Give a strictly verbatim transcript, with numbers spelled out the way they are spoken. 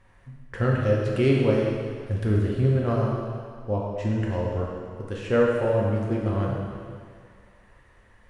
Turned heads gave way, and through the human aisle walked June Tolliver, with the sheriff following meekly behind.